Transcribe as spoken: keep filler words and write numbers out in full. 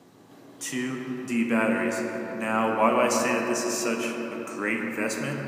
two D batteries. Now, why do I say that this is such a great investment?